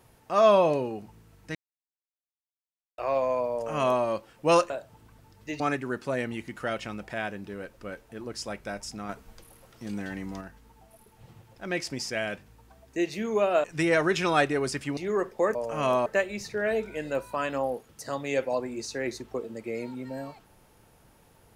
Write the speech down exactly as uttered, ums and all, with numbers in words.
Oh. They... Oh. Oh. Well, uh, did you wanted to replay him, you could crouch on the pad and do it, but it looks like that's not in there anymore. That makes me sad. Did you, uh... The original idea was if you... Did you report uh, that Easter egg in the final tell me of all the Easter eggs you put in the game email?